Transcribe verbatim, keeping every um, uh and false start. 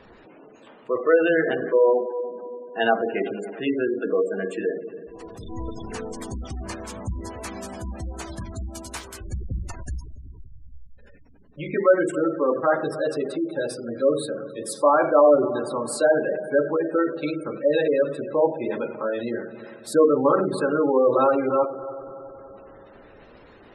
For further info and applications, please visit the Go Center today. You can register for a practice S A T test in the Go Center. It's five dollars and it's on Saturday, February thirteenth from eight a m to twelve p m at Pioneer. Sylvan Learning Center will allow you an opportunity